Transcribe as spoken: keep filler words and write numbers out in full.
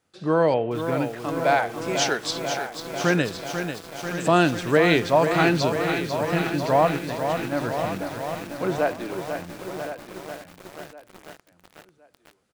girl was going to come back. T-shirts, T-shirts, printed, printed, printed, funds raised, all kinds of things. And drawn, drawn, never came back. What does that do?